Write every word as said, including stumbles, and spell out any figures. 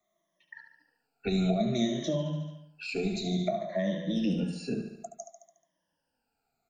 领完年终，随即打开一零四